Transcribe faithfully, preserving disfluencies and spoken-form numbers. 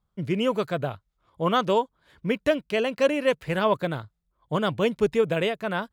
ᱵᱤᱱᱤᱭᱳᱜ ᱟᱠᱟᱫᱟ ᱚᱱᱟ ᱫᱚ ᱢᱤᱫᱴᱟᱝ ᱠᱮᱞᱮᱝᱠᱟᱹᱨᱤ ᱨᱮ ᱯᱷᱮᱨᱟᱣ ᱟᱠᱟᱱᱟ ᱾ ᱚᱱᱟ ᱵᱟᱹᱧ ᱯᱟᱹᱛᱭᱟᱹᱣ ᱫᱟᱲᱮᱭᱟᱜ ᱠᱟᱱᱟ !